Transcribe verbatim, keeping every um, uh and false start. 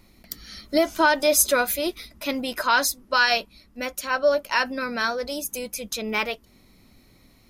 Lipodystrophy can be caused by metabolic abnormalities due to genetics.